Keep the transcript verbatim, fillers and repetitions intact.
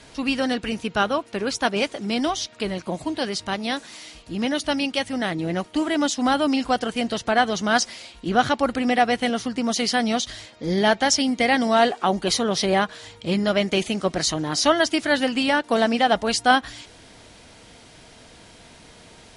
Subido en el Principado, pero esta vez menos que en el conjunto de España y menos también que hace un año. En octubre hemos sumado mil cuatrocientos parados más y baja por primera vez en los últimos seis años la tasa interanual, aunque solo sea en noventa y cinco personas. Son las cifras del día con la mirada puesta